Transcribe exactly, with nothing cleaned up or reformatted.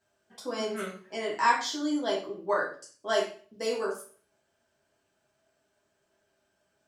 twins, mm-hmm. and it actually, like, worked. Like, they were